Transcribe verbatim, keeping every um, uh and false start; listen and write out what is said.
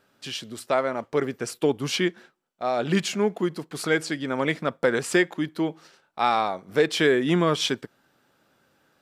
че ще доставя на първите сто души а, лично, които в последствие ги намалих на петдесет, които а, вече имаше